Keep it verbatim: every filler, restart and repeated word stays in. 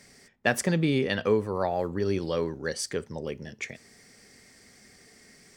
that's going to be an overall really low risk of malignant transplant.